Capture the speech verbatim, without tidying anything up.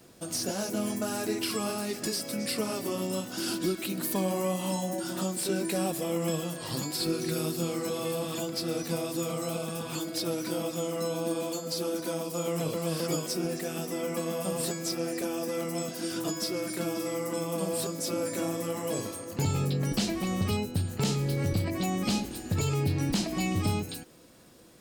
Once a nomadic tribe, distant traveler, looking for a home, hunter-gatherer, hunter-gatherer, hunter-gatherer, hunter-gatherer, hunter-gatherer, hunter-gatherer, hunter-gatherer, hunter-gatherer, hunter-gatherer.